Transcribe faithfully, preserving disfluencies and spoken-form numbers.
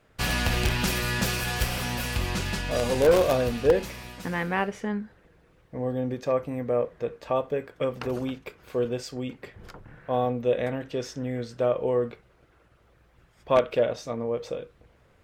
Uh, hello, I'm Vic. And I'm Madison. And we're going to be talking about the topic of the week for this week on the anarchist news dot org podcast on the website.